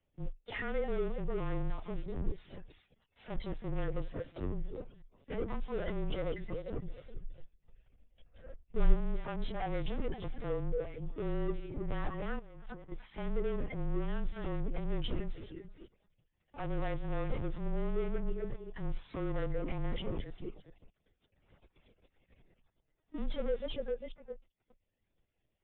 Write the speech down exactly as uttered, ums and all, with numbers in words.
carry the line of diseases such as the nervous system, and also energetic systems. When such energy is flown is that balance of feminine and masculine energy, otherwise known as moving and solar energy. Each of the